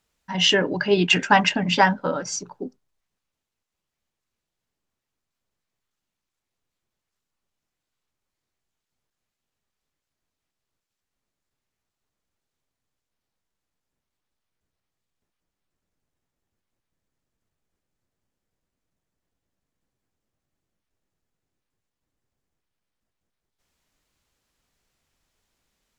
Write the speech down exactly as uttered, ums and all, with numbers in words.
还是我可以只穿衬衫和西裤？